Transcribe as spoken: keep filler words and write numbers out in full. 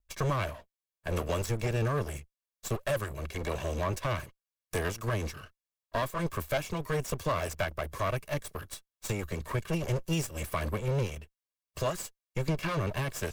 extra mile, and the ones who get in early so everyone can go home on time. There's Grainger, offering professional-grade supplies backed by product experts so you can quickly and easily find what you need. Plus, you can count on access